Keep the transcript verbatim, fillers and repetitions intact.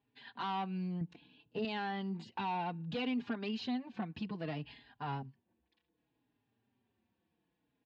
um, and uh, get information from people that I uh,